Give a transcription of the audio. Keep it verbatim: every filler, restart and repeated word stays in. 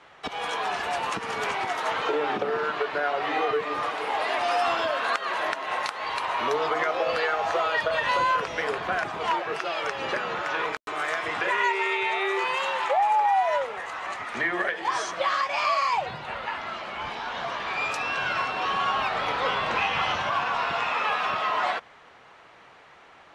In third, but now moving. Moving up on the outside back Bakersfield. Past the Supersonics, challenging Miami-Dade. New race. Got it!